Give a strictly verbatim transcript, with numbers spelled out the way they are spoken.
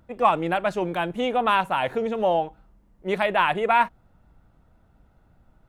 ที่ก่อนมีนัดประชุมกันพี่ก็มาสายครึ่งชั่วโมงมีใครด่าพี่ปะ